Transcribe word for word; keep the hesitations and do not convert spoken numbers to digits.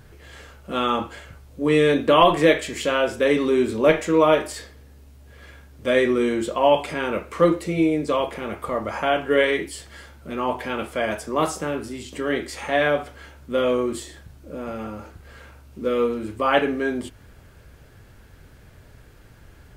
Um, when dogs exercise, they lose electrolytes, they lose all kind of proteins, all kind of carbohydrates, and all kind of fats. And lots of times these drinks have those uh, those vitamins.